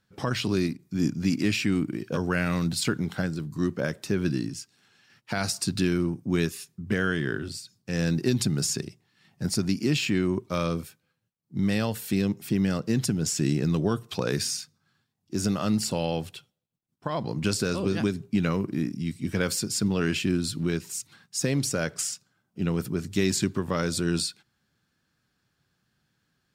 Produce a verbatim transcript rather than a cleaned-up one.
partially the, the issue around certain kinds of group activities has to do with barriers and intimacy. And so the issue of male-female intimacy in the workplace is an unsolved problem, just as oh, with, yeah. with, you know, you, you could have similar issues with same-sex, you know, with, with gay supervisors.